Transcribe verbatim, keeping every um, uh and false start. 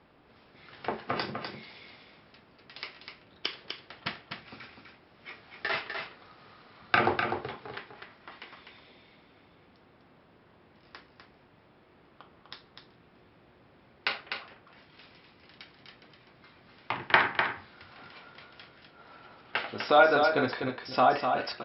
The side that's going to side side